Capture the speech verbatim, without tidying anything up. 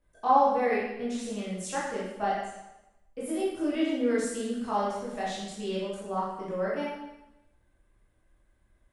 All very interesting and instructive, but is it included in your esteemed colleague's profession to be able to lock the door again?